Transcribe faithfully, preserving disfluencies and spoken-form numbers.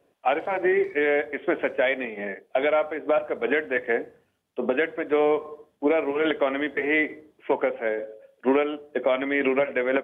आरिफा जी, इसमें सच्चाई नहीं है। अगर आप इस बार का बजट देखें तो बजट पे जो पूरा रूरल इकोनॉमी पे ही फोकस है, रूरल इकोनॉमी, रूरल डेवलपमेंट